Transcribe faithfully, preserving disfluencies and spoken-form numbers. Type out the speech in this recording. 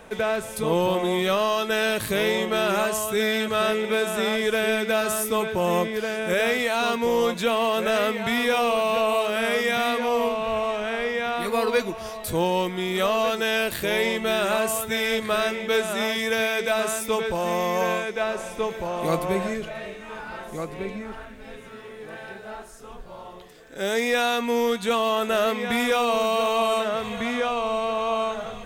تو میان خیمه هستی، من به زیر دست و پام. ای عمو جانم بیا، ای عمو. یه بار بگو. تو میان خیمه هستی، من به زیر دست و پا. یاد بگیر، یاد بگیر. ای عمو جانم بیا، بیا.